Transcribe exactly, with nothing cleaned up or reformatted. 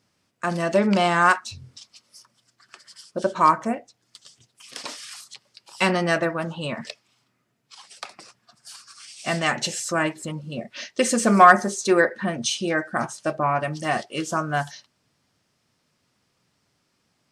another mat with a pocket, and another one here. And that just slides in here. This is a Martha Stewart punch here across the bottom that is on the